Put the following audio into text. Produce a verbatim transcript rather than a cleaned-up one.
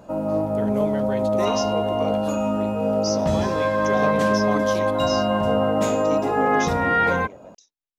There are no membranes to They spoke about perforating. So finally, dragons are kings. And he didn't understand any of it.